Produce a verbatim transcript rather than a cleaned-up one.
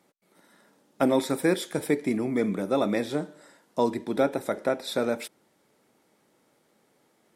En els afers que afectin un membre de la Mesa, el diputat afectat s'ha d'abstenir.